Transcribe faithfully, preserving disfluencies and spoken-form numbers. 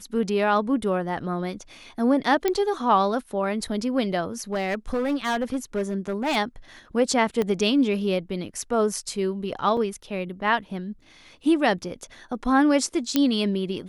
Buddir al-Buddoor that moment, and went up into the hall of four and twenty windows, where, pulling out of his bosom the lamp, which after the danger he had been exposed to be always carried about him, he rubbed it, upon which the genie immediately